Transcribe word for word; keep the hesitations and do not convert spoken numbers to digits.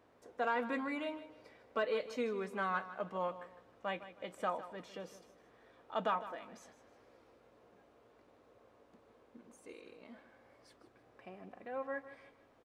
that I've been reading, but it too is not a book like itself. It's just about things. Let's see, pan back over.